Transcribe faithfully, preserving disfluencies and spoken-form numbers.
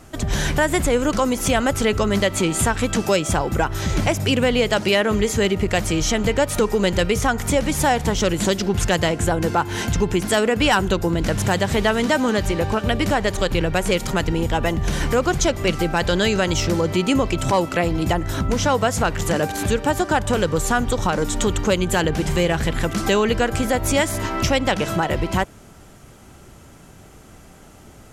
რაზეც ევროკომისიამაც რეკომენდაციის სახით უკვე ისაუბრა. ეს პირველი ეტაპია, რომლის ვერიფიკაციის შემდეგაც დოკუმენტები სანქციების საერთაშორისო ჯგუფს გადაეგზავნება. ჯგუფის წევრები ამ დოკუმენტებს გადახედავენ და მონაწილე ქვეყნები გადაწყვეტილებას ერთხმად მიიღებენ. როგორც შეგვპირდი ბატონო ივანიშვილო, დიდი მოკითხვა უკრაინიდან. მუშაობას ვაგრძელებთ. ძვირფასო ქართველებო, სამწუხაროდ თუ თქვენი ძალებით ვერ ახერხებთ დეოლიგარქიზაციას, ჩვენ დაგეხმარებით.